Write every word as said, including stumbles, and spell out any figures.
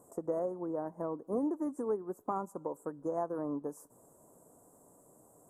Today, we are held individually responsible for gathering this